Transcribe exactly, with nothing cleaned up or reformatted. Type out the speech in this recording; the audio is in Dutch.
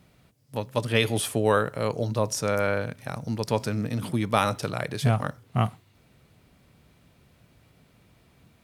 wat, wat regels voor uh, om, dat, uh, ja, om dat wat in, in goede banen te leiden, zeg ja. maar. Ja.